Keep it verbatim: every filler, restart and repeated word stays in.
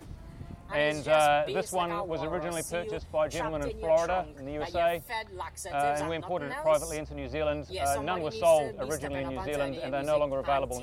And uh, this one was originally purchased by a gentleman in Florida, in the U S A, uh, and we imported it privately into New Zealand. Uh, none were sold originally in New Zealand, and they're no longer available